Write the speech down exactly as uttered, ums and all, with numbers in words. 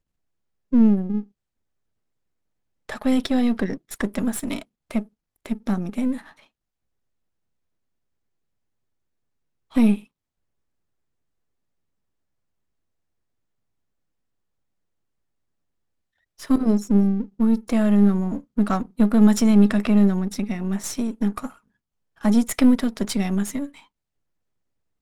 うん。たこ焼きはよく作ってますね。て鉄板みたいなので。はい。そうですね。置いてあるのも、なんかよく街で見かけるのも違いますし、なんか味付けもちょっと違いますよね。